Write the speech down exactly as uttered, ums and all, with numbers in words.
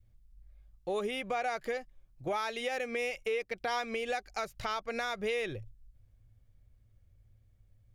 ओही बरख ग्वालियरमे एक टा मिलक स्थापना भेल।